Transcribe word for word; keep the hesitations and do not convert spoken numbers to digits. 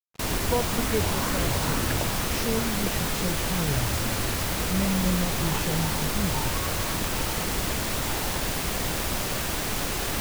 God forgive us our sins. Surely we should so carry ourselves, men will not be ashamed to do so.